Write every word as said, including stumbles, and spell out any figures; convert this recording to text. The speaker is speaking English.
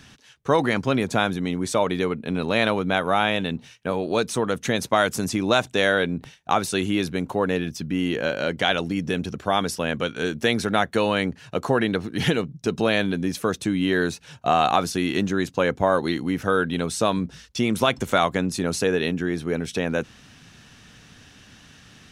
program plenty of times. I mean, we saw what he did with, in Atlanta with Matt Ryan, and you know what sort of transpired since he left there. And obviously, he has been coordinated to be a, a guy to lead them to the promised land. But uh, things are not going according to you know to plan in these first two years. Uh, obviously, injuries play a part. We we've heard you know some teams like the Falcons you know say that injuries. We understand that.